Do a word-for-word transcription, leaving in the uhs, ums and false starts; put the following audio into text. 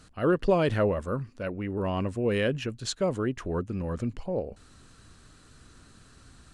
I replied, however, that we were on a voyage of discovery toward the Northern Pole.